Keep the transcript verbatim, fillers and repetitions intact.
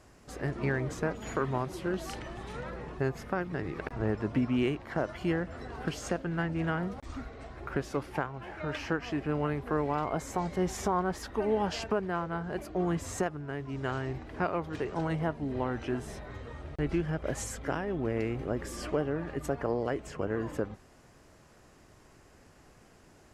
An earring set for monsters. And it's five ninety-nine. They have the B B eight cup here for seven ninety-nine. Crystal found her shirt she's been wanting for a while. Asante Sana Squash Banana. It's only seven ninety-nine. However, they only have larges. They do have a Skyway like sweater. It's like a light sweater. It's a